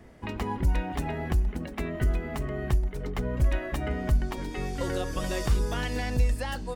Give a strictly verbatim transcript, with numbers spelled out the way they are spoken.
Ukapanga chibana ndiza